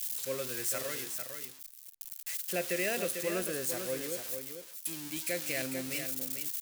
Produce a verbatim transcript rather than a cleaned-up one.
polos de desarrollo. La teoría de los polos de desarrollo indica que al momento